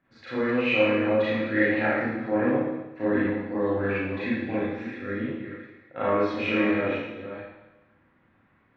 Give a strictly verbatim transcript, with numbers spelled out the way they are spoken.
This tutorial will show you how to create a captain portal for EvoPortal version two point three. Um, this will show you how to